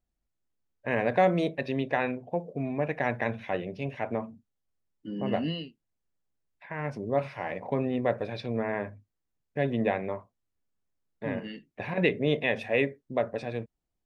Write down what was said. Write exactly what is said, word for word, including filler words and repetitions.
อ่าแล้วก็มีอาจจะมีการควบคุมมาตรการการขายอย่างเคร่งครัดเนาะอืว่าแบบมถ้าสมมติว่าขายคนมีบัตรประชาชนมาเพื่อยืนยันเนาะอ่าอืมแต่ถ้าเด็กนี่แอบใช้บัตรประชาชน